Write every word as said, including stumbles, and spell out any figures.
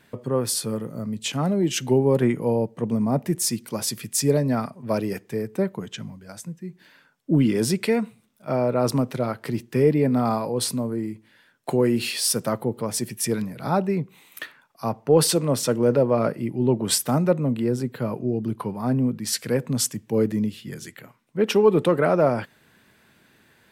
Profesor Mićanović govori o problematici klasificiranja varijetete, koje ćemo objasniti, u jezike, razmatra kriterije na osnovi kojih se tako klasificiranje radi, a posebno sagledava i ulogu standardnog jezika u oblikovanju diskretnosti pojedinih jezika. Već u uvodu tog rada